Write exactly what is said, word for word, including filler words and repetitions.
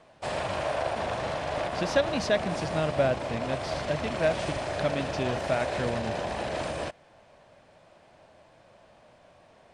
So seventy seconds is not a bad thing. That's I think that should come into factor when